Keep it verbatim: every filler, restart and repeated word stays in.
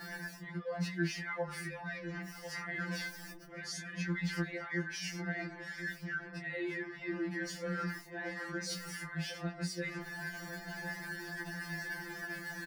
You lost your shower feeling tired. But centuries for the Irish spring. Your day of healing is better. That crisp, fresh, unmistakable.